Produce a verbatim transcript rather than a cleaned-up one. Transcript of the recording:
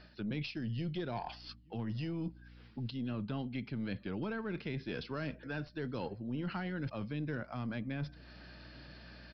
to make sure you get off or you, you know, don't get convicted or whatever the case is, right? That's their goal. When you're hiring a vendor, um, Agnes,